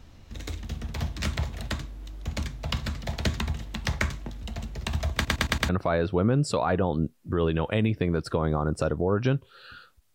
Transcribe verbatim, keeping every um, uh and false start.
Identify as women, so I don't really know anything that's going on inside of Origin.